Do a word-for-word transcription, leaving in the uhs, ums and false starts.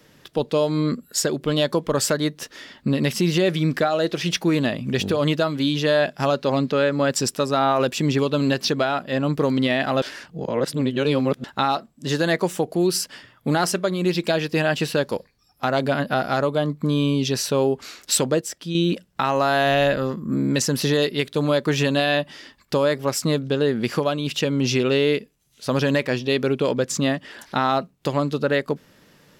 potom se úplně jako prosadit, nechci říct, že je výjimka, ale je trošičku jiný. Kdežto hmm. oni tam ví, že hele, tohle to je moje cesta za lepším životem, netřeba jenom pro mě, ale a že ten jako fokus, u nás se pak někdy říká, že ty hráči jsou jako arogantní, že jsou sobecký, ale myslím si, že je k tomu jako žené to, jak vlastně byli vychovaní, v čem žili, samozřejmě ne každý, beru to obecně, a tohle to tady jako